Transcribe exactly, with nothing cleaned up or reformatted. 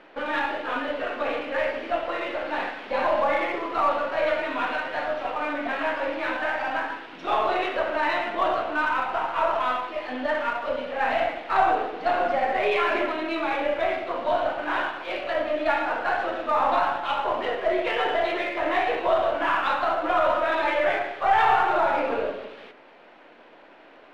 तो मैं आपके सामने सिर्फ वही दिख रहा है, किसी का कोई भी सपना है, या वो वर्ल्ड टूर का हो सकता है, या अपने माता पिता को सपना मिटाना, कहीं यात्रा करना, जो कोई भी सपना है वो सपना आपका अब आपके अंदर आपको दिख रहा है। अब जब जैसे ही आगे खुलेंगे माइंड फ्रेंड्स, तो वो सपना एक पल के लिए आपका सच हो चुका होगा। आपको किस तरीके से सेलिब्रेट करना है कि वो सपना आपका पूरा हो चुका है माइंड फ्रेंड्स, और अब आप आगे खुलो।